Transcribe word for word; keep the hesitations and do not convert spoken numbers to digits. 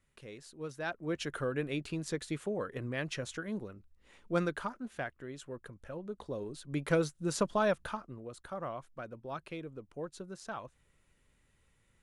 case was that which occurred in eighteen sixty-four in Manchester, England, when the cotton factories were compelled to close because the supply of cotton was cut off by the blockade of the ports of the South.